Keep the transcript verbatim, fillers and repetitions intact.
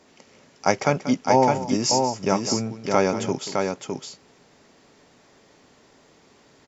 I can't eat all of this Ya Kun Kaya Toast